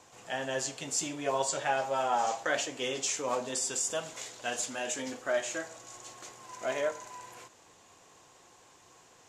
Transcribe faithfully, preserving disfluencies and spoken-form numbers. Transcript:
And as you can see, we also have a pressure gauge throughout this system that's measuring the pressure right here.